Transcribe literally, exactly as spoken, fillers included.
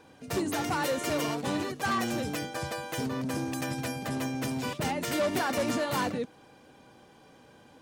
Desapareceu a humanidade. Pede outra vez gelado.